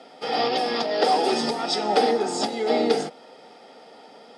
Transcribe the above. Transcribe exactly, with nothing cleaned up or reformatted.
Always watching with a serious